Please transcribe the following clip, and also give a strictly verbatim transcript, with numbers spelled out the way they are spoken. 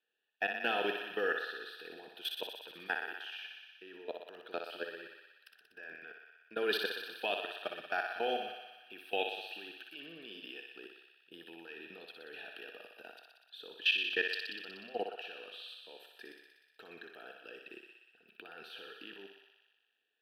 And now with verses, they want to stop the marriage. Evil upper class lady then notices that the father is coming back home. He falls asleep immediately. Evil lady not very happy about that. So she gets even more jealous of the concubine lady and plans her evil